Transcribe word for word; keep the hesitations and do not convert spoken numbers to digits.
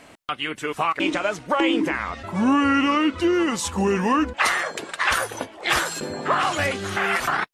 You two fuck each other's brains out. Great idea, Squidward. Holy crap!